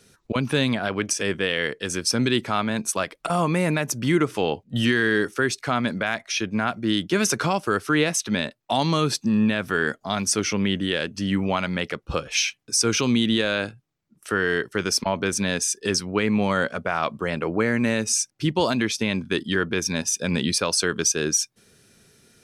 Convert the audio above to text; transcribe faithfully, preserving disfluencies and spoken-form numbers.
One thing I would say there is if somebody comments like, oh man, that's beautiful, your first comment back should not be, give us a call for a free estimate. Almost never on social media do you want to make a push. Social media for for the small business is way more about brand awareness. People understand that you're a business and that you sell services.